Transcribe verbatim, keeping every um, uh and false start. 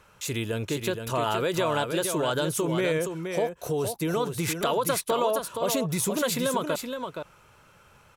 श्रीलंकेच्या थळाव्या जेवणांतल्या सुवादांचो मेळ हो खोसदिणो दिश्टावच आसतलो अशें दिसूंक नाशिल्लें म्हाका.